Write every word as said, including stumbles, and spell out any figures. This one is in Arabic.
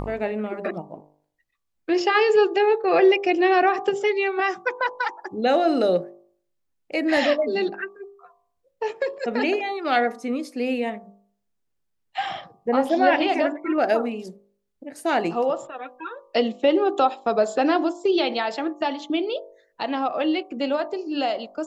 نتفرج عليه النهارده مع بعض. مش عايزة اصدمك واقول لك ان انا رحت سينما. لا والله، ايه الندالة دي؟ للأسف. طب ليه يعني ما عرفتنيش ليه يعني؟ ده انا اصل سامعه عليه هي حاجات جت حلوه صدفة. قوي. يخص هو عليكي. الصراحة الفيلم تحفة، بس انا بصي يعني عشان ما تزعليش مني، انا هقول لك دلوقتي ال- القصة